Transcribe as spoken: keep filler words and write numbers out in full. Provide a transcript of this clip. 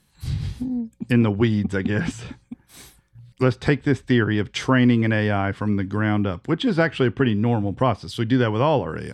in the weeds, I guess. Let's take this theory of training an A I from the ground up, which is actually a pretty normal process. We do that with all our A I.